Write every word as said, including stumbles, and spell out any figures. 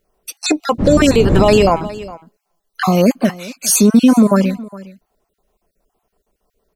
Поплыли вдвоем. А это Синее море.